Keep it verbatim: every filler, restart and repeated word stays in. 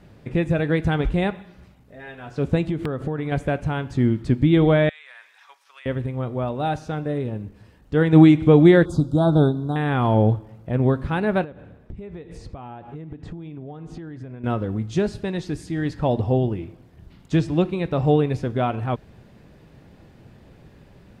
The kids had a great time at camp, and uh, so thank you for affording us that time to to be away, and hopefully everything went well last Sunday and during the week. But we are together now, and we're kind of at a pivot spot in between one series and another. We just finished a series called Holy, just looking at the holiness of God and how